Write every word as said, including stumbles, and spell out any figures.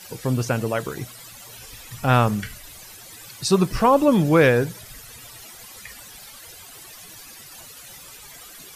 from the standard library. Um, so the problem with